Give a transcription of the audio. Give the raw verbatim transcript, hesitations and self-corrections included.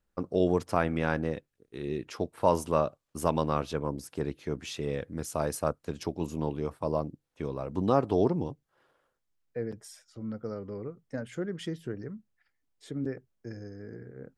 Overtime yani e, çok fazla zaman harcamamız gerekiyor bir şeye. Mesai saatleri çok uzun oluyor falan diyorlar. Bunlar doğru mu? Evet, sonuna kadar doğru. Yani şöyle bir şey söyleyeyim. Şimdi